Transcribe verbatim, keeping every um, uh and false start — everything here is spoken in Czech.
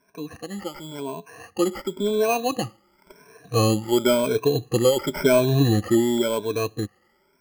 to už tady zaznělo, kolik stupňů měla voda? Uh, voda, jako podle oficiálního měření měla voda